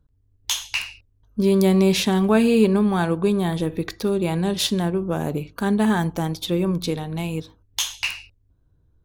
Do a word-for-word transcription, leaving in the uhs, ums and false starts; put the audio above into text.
Jinja neeshangwa haihi n'omwaro gw'enyanja Victoria narishi na Lubaale kandi aha ntandikiro y'omugyera Nile.